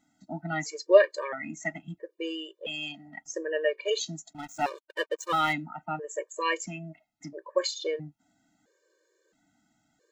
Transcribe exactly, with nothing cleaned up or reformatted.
organise his work diary so that he could be in similar locations to myself. At the time, I found this exciting, didn't question